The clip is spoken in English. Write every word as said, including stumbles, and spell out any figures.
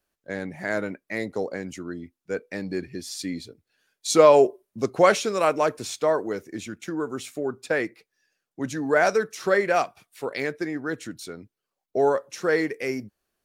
and had an ankle injury that ended his season. So the question that I'd like to start with is your Two Rivers Ford take. Would you rather trade up for Anthony Richardson or trade a